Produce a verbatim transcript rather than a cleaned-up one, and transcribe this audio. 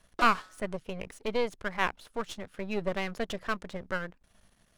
"Ah," said the Phoenix, "it is, perhaps, fortunate for you that I am such a competent bird."